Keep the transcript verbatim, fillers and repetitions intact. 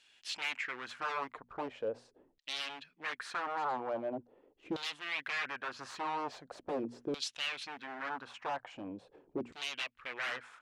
Its nature was very capricious, and, like so many women, she never regarded as a serious expense those thousand and one distractions which made up her life.